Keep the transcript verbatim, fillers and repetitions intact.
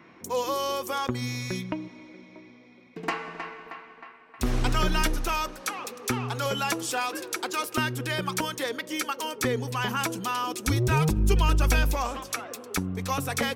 over me. I don't like to talk, I don't like to shout. I just like to do my own day, making my own pay, move my hand to mouth without too much of effort. Because I get